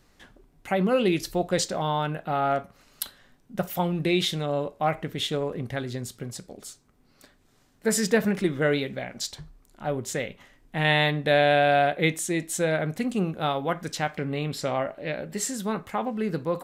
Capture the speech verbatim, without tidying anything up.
Primarily, it's focused on uh, the foundational artificial intelligence principles. This is definitely very advanced, I would say. And uh, it's, it's uh, I'm thinking uh, what the chapter names are. Uh, this is one probably the book